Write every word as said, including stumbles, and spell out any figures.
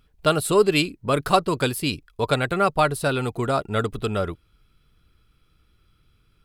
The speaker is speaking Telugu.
తన సోదరి బర్ఖాతో కలిసి ఒక నటనా పాఠశాలను కూడా నడుపుతున్నారు.